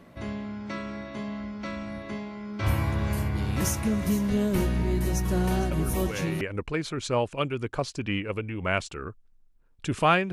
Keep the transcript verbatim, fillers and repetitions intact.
And to place herself under the custody of a new master, to find